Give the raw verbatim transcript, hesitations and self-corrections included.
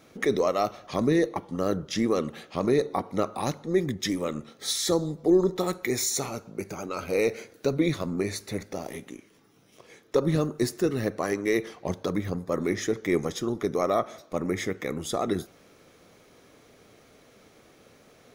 के द्वारा हमें अपना जीवन, हमें अपना आत्मिक जीवन संपूर्णता के साथ बिताना है, तभी हम में स्थिरता आएगी, तभी हम स्थिर रह पाएंगे और तभी हम परमेश्वर के वचनों के द्वारा, परमेश्वर के अनुसार